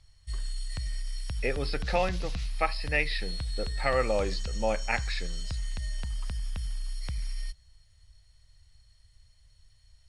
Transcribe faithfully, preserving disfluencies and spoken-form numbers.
It was a kind of fascination that paralysed my actions.